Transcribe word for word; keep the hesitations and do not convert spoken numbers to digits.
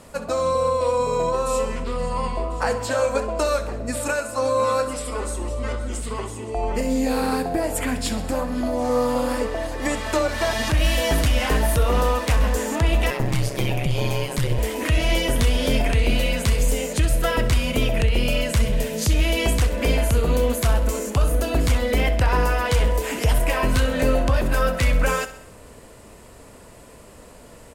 А чё в итоге не сразу? Не сразу, не сразу. И я опять хочу домой. Ведь только близкие от сука. Мы как мишки грызли. Грызли и грызли. Все чувства перегрызли. Чисто безумство тут в воздухе летает. Я скажу любовь, но ты прав.